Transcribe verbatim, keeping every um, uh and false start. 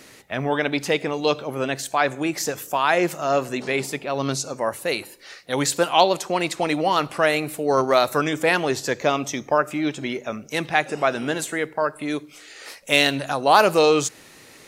And we're going to be taking a look over the next five weeks at five of the basic elements of our faith. And we spent all of twenty twenty-one praying for uh, for new families to come to Parkview, to be um, impacted by the ministry of Parkview. And a lot of those